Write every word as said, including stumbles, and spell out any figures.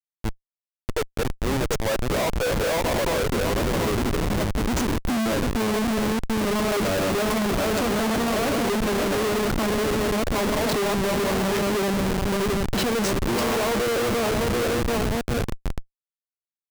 Ich habe jetzt